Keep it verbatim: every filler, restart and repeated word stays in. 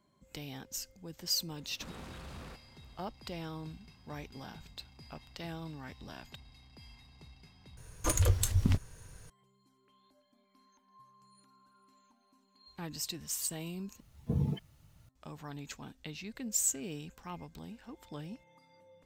dance with the smudge tool. Up, down, right, left. Up, down, right, left. I just do the same thing over on each one. As you can see, probably, hopefully,